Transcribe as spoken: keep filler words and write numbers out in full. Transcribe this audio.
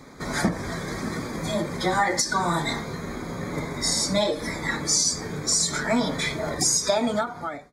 Thank God it's gone. The snake, that was strange. It was standing upright.